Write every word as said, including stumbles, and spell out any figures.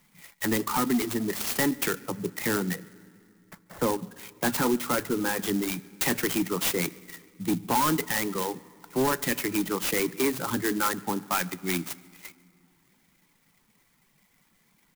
And then carbon is in the center of the pyramid. So that's how we try to imagine the tetrahedral shape. The bond angle for a tetrahedral shape is one hundred nine point five degrees.